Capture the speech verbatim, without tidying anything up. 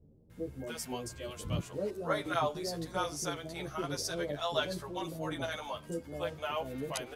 This month's dealer special. Right now, lease a two thousand seventeen Honda Civic L X for one hundred forty-nine dollars a month. Click now to find